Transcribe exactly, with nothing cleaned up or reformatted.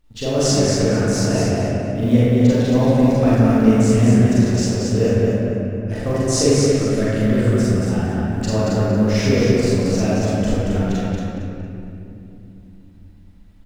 Jealousy is good to say, and yet you judging all things by my maid's hand and I still live. I felt it safely for perfect indifference in the time, until I felt more sure it was satisfied toward the object.